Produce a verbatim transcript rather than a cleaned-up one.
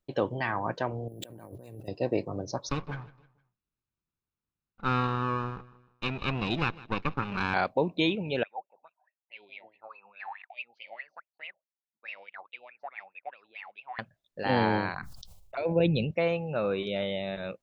ý tưởng nào ở trong trong đầu của em về cái việc mà mình sắp xếp nó hông? Ờ, em em nghĩ là về cái phần mà Ờ, bố trí cũng như là bố cục á. Theo em theo em là em sẽ sắp xếp vào đầu tiên anh sẽ vào thì có độ vào đi thôi anh. Ừm. Là đối với những cái người, ờ